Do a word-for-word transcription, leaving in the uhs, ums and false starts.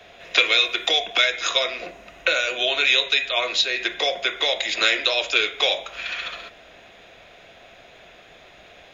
terwyl de kok bed gaan uh, wonder die hele tyd aan sê, the cock, the cock is named after a cock.